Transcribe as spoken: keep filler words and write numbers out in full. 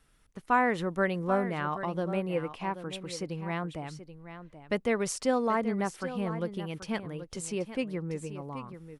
The fires were burning low now, although many of the Kaffirs were sitting round them. But there was still light enough for him, looking intently, to see a figure moving along.